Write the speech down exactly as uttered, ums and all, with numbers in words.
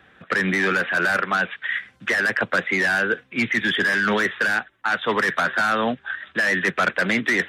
prendido las alarmas, ya la capacidad institucional nuestra ha sobrepasado la del departamento y